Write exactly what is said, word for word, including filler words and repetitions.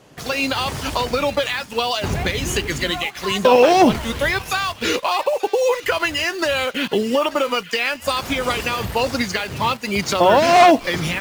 Clean up a little bit, as well as Basic is going to get cleaned up. Oh. One, two, three himself. Oh, coming in there. A little bit of a dance off here right now. Both of these guys taunting each other. Oh. And